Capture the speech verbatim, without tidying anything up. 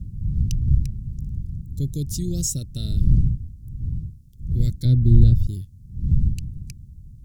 Kokociwa sata wakabe yafi.